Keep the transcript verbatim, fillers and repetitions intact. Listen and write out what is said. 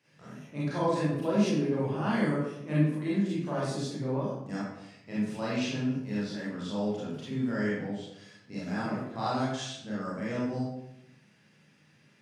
and cause inflation to go higher and for energy prices to go up. Yeah. Inflation is a result of two variables: the amount of products that are available